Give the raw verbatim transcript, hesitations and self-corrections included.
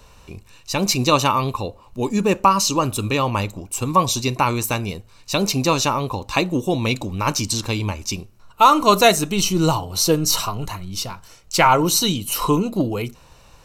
想请教一下 Uncle， 我预备八十万准备要买股，存放时间大约三年，想请教一下 Uncle， 台股或美股哪几支可以买进？ Uncle 在此必须老生常谈一下，假如是以存股为